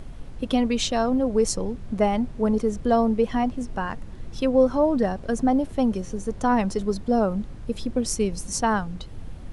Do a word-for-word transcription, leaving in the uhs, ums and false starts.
He can be shown a whistle, then, when it is blown behind his back, he will hold up as many fingers as the times it was blown, if he perceives the sound.